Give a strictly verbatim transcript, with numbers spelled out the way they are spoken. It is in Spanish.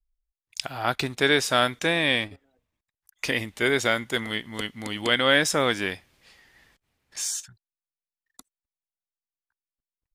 Ah, qué interesante. Qué interesante. Muy, muy, muy bueno eso, oye. S-